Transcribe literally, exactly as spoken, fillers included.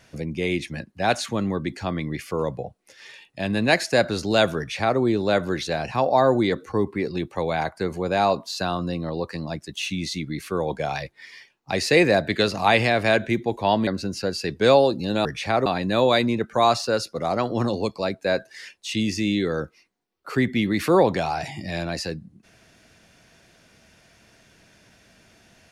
of engagement, that's when we're becoming referable. And the next step is leverage. How do we leverage that? How are we appropriately proactive without sounding or looking like the cheesy referral guy? I say that because I have had people call me and say, Bill, you know, how do I know I need a process, but I don't want to look like that cheesy or creepy referral guy. And I said,